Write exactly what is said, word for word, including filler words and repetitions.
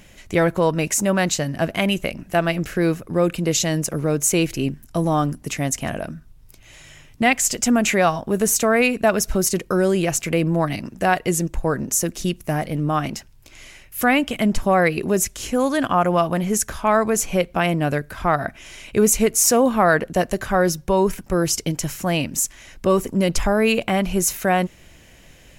The article makes no mention of anything that might improve road conditions or road safety along the Trans-Canada. Next to Montreal, with a story that was posted early yesterday morning. That is important, so keep that in mind. Frank Antori was killed in Ottawa when his car was hit by another car. It was hit so hard that the cars both burst into flames. Both Natari and his friend